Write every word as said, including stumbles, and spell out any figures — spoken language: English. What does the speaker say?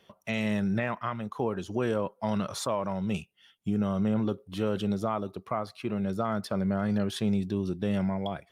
And now I'm in court as well on an assault on me. You know what I mean? I'm looking the judge in his eye, look the prosecutor in his eye and telling me I ain't never seen these dudes a day in my life.